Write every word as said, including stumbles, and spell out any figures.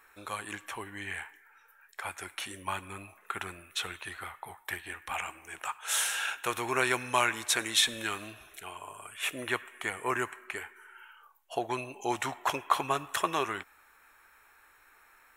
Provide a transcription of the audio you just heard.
일터 위에 가득히 맞는 그런 절기가 꼭 되길 바랍니다. 더더구나 연말 이천이십 년 어, 힘겹게 어렵게 혹은 어두컴컴한 터널을